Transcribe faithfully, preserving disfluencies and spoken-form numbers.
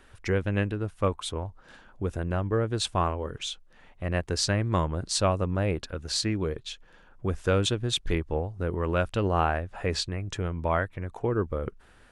driven into the forecastle with a number of his followers, and at the same moment saw the mate of the Sea Witch, with those of his people that were left alive, hastening to embark in a quarter boat.